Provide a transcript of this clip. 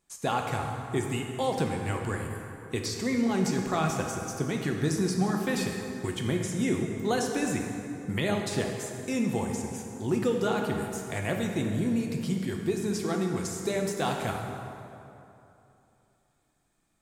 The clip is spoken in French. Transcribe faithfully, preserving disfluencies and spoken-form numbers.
StockCom is the ultimate no-brainer. It streamlines your processes to make your business more efficient, which makes you less busy. Mail checks, invoices, legal documents, and everything you need to keep your business running with Stamps dot com.